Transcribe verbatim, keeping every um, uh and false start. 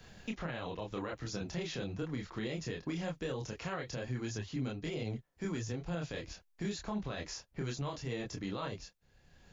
Be proud of the representation that we've created. We have built a character who is a human being, who is imperfect, who's complex, who is not here to be liked.